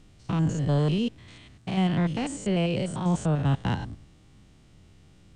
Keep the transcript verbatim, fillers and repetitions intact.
responsibility. And our guest today is also about that.